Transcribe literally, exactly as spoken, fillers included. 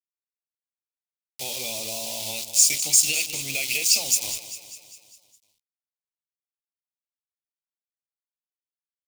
Oh là là, c'est considéré comme une agression ça.